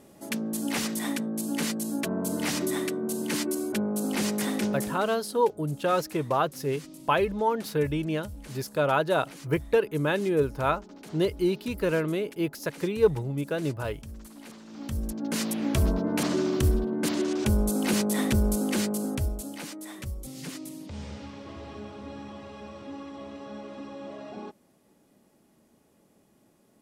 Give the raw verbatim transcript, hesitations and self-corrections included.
अठारह सौ उनचास के बाद से पाइडमोंट सर्डिनिया, जिसका राजा विक्टर इमैनुएल था, ने एकीकरण में एक सक्रिय भूमिका निभाई।